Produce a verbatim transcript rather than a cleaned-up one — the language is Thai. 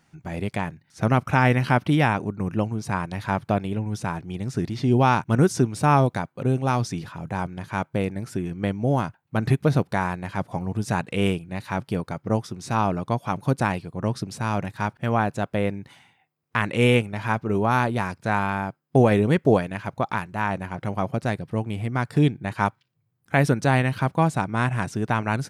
ไปด้วยกันสำหรับใครนะครับที่อยากอุดหนุนลงทุนศาสตร์นะครับตอนนี้ลงทุนศาสตร์มีหนังสือที่ชื่อว่ามนุษย์ซึมเศร้ากับเรื่องเล่าสีขาวดำนะครับเป็นหนังสือเมมโมบันทึกประสบการณ์นะครับของลงทุนศาสตร์เองนะครับเกี่ยวกับโรคซึมเศร้าแล้วก็ความเข้าใจเกี่ยวกับโรคซึมเศร้านะครับไม่ว่าจะเป็นอ่านเองนะครับหรือว่าอยากจะป่วยหรือไม่ป่วยนะครับก็อ่านได้นะครับทำความเข้าใจกับโรคนี้ให้มากขึ้นนะครับใครสนใจนะครับก็สามารถหาซื้อตามร้านหนังสือ